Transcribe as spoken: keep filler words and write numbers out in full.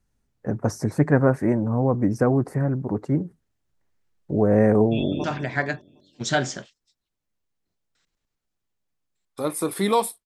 بس الفكرة بقى في إيه؟ إن هو بيزود فيها البروتين و... و... رشح لي حاجه. مسلسل. مسلسل فيه لوست.